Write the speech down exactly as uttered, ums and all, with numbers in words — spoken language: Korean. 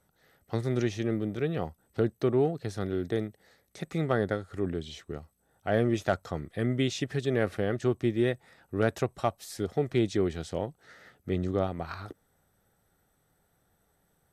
방송 들으시는 분들은요, 별도로 개설된 채팅방에다가 글 올려주시고요. 아이엠비씨 닷컴, 엠비씨 표준 에프엠, 조피디의 레트로팝스 홈페이지에 오셔서 메뉴가 막